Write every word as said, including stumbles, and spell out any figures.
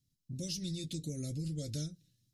Bost minutuko labur bat da,